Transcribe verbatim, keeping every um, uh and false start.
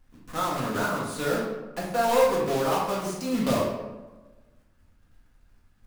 Prowling around, sir. I fell overboard off of a steamboat.